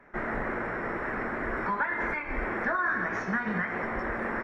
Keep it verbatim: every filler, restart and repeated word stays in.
ごばん線ドアが閉まります。